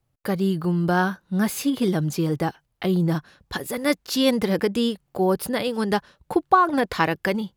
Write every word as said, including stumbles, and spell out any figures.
ꯀꯔꯤꯒꯨꯝꯕ ꯉꯁꯤꯒꯤ ꯂꯝꯖꯦꯜꯗ ꯑꯩꯅ ꯐꯖꯅ ꯆꯦꯟꯗ꯭ꯔꯒꯗꯤ ꯀꯣꯆꯅ ꯑꯩꯉꯣꯟꯗ ꯈꯨꯄꯥꯛꯅ ꯊꯥꯔꯛꯀꯅꯤ꯫